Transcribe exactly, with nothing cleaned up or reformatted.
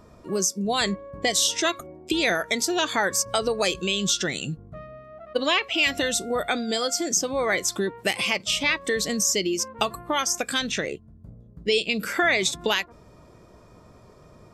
was one that struck fear into the hearts of the white mainstream. The Black Panthers were a militant civil rights group that had chapters in cities across the country. They encouraged Black